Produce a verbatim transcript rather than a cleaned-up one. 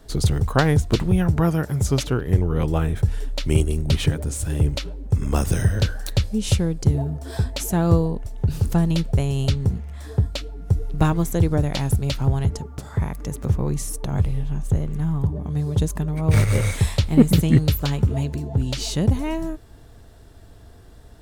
sister in Christ, but we are brother and sister in real life, meaning we share the same mother. We sure do. So, funny thing, Bible study brother asked me if I wanted to practice before we started, and I said no. I mean, we're just gonna roll with it. And it seems like maybe we should have.